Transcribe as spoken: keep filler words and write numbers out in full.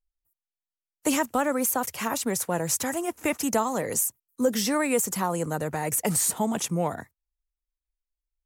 They have buttery soft cashmere sweaters starting at fifty dollars, luxurious Italian leather bags, and so much more.